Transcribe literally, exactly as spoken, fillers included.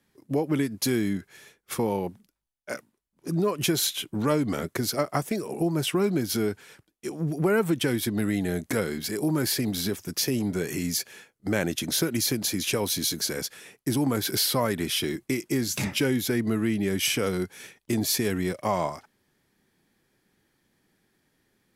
what will it do for uh, not just Roma? Because I, I think almost Roma is a... Wherever Jose Mourinho goes, it almost seems as if the team that he's managing, certainly since his Chelsea success, is almost a side issue. It is the Jose Mourinho show in Serie A.